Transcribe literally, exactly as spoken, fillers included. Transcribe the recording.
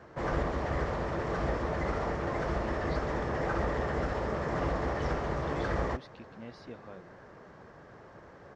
Руський князь Ягайло.